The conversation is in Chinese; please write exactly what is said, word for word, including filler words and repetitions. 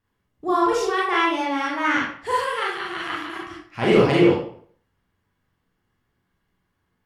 我不喜欢大野狼啦！哈哈哈哈哈哈！还有还有。